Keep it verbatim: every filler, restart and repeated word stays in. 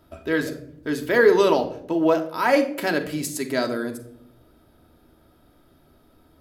There's there's very little, but what I kind of pieced together,